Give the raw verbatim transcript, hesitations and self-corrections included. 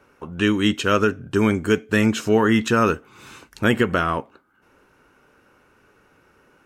outdo each other, doing good things for each other. Think about